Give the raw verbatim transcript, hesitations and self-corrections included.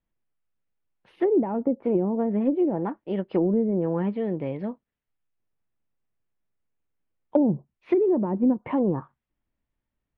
쓰리 나올 때쯤 영화관에서 해주려나? 이렇게 오래된 영화 해주는 데에서? 어, 쓰리가 마지막 편이야.